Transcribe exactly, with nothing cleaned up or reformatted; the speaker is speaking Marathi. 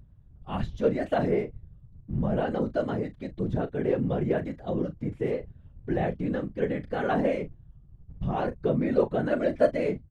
आश्चर्यच आहे, मला नव्हतं माहित की तुझ्याकडे मर्यादित आवृत्तीचे प्लॅटिनम क्रेडिट कार्ड आहे. फार कमी लोकांना मिळतं ते.